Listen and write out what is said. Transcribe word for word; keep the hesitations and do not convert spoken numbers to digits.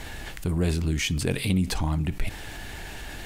the resolutions at any time depend